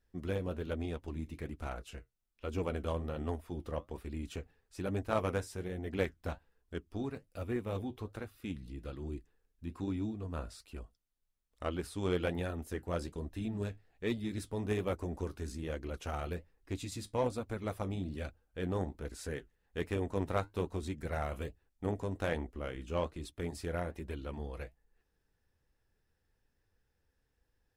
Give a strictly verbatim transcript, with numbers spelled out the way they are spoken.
Emblema della mia politica di pace. La giovane donna non fu troppo felice, si lamentava d'essere negletta, eppure aveva avuto tre figli da lui, di cui uno maschio. Alle sue lagnanze quasi continue, egli rispondeva con cortesia glaciale che ci si sposa per la famiglia e non per sé, e che un contratto così grave non contempla i giochi spensierati dell'amore.